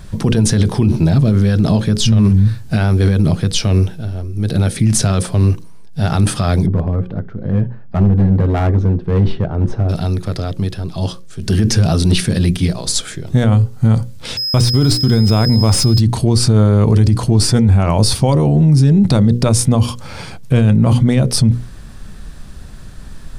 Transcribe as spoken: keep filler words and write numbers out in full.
potenzielle Kunden, ja, weil wir werden auch jetzt schon, mhm. äh, wir werden auch jetzt schon äh, mit einer Vielzahl von äh, Anfragen überhäuft aktuell, wann wir denn in der Lage sind, welche Anzahl an Quadratmetern auch für Dritte, also nicht für L E G auszuführen. Ja, ja. Was würdest du denn sagen, was so die große oder die großen Herausforderungen sind, damit das noch, äh, noch mehr zum